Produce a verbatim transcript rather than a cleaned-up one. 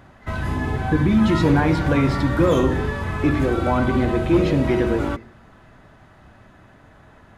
The beach is a nice place to go if you're wanting a vacation getaway.